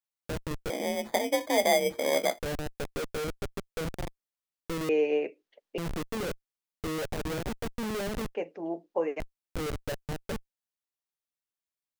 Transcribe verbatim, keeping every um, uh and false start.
ありがたいですね。Eh, que tú podías